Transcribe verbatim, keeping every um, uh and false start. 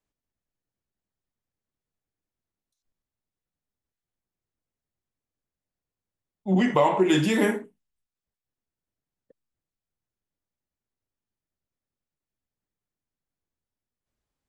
Oui, bah, on peut le dire, hein.